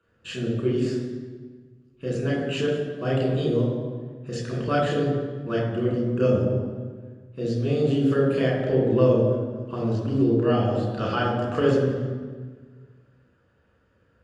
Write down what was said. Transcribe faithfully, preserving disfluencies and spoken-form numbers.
of Greece, his neck chipped like an eagle, his complexion like dirty Bill, his mangy fur cap pulled low upon his beetle brows to hide the prison.